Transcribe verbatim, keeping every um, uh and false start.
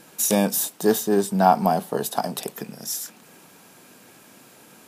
since this is not my first time taking this.